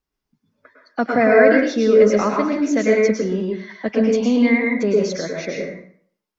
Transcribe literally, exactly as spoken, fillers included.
A priority queue is often considered to be a container data structure.